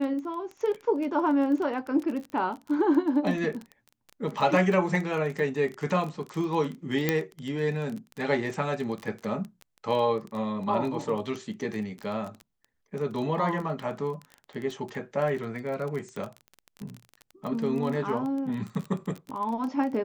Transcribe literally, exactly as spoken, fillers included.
면서 슬프기도 하면서 약간 그렇다. 아니 이제 그 바닥이라고 생각을 하니까 이제 그다음 소 그거 외에 이외에는 내가 예상하지 못했던 더 어 많은 것을 어어. 얻을 수 있게 되니까 그래서 어. '노멀하게만 가도 되게 좋겠다.' 이런 생각을 하고 있어. 음. 아무튼 음. 응원해 줘. 아. 음. 어 잘 될